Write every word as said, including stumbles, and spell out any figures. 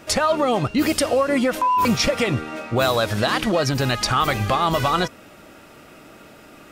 Tell Room, you get to order your f***ing chicken. Well, if that wasn't an atomic bomb of honesty.